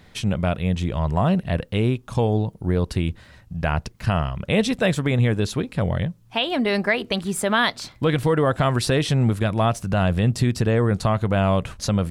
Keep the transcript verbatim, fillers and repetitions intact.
about Angie online at a cole realty dot com. Angie, thanks for being here this week. How are you? Hey, I'm doing great. Thank you so much. Looking forward to our conversation. We've got lots to dive into today. We're going to talk about some of